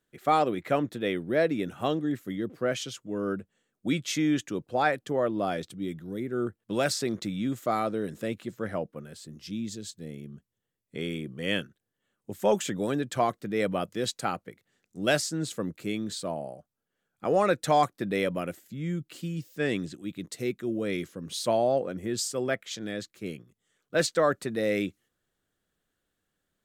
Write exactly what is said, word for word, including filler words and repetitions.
Father, we come today ready and hungry for your precious word. We choose to apply it to our lives to be a greater blessing to you, Father, and thank you for helping us. In Jesus' name, amen. Well, folks, we're going to talk today about this topic, lessons from King Saul. I want to talk today about a few key things that we can take away from Saul and his selection as king. Let's start today